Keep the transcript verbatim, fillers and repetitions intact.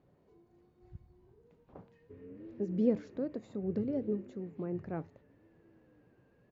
сбер что это все удали одну пчелу в minecraft